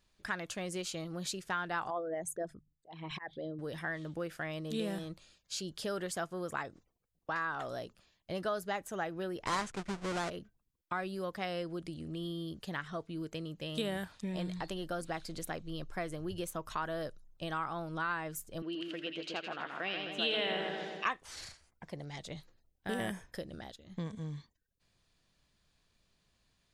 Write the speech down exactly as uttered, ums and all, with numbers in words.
kind of transition when she found out all of that stuff that had happened with her and the boyfriend, and yeah. then she killed herself. It was like, wow, like, and it goes back to like really asking people like, are you okay? What do you need? Can I help you with anything? Yeah. Mm. And I think it goes back to just like being present. We get so caught up in our own lives and we forget to check on our friends. Like, yeah. I, I couldn't imagine. Yeah. I couldn't imagine. Mm-mm.